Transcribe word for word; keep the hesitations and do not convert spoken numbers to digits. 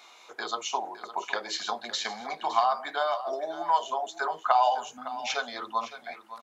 certeza absoluta, porque a decisão tem que ser muito rápida ou nós vamos ter um caos em janeiro do ano que vem.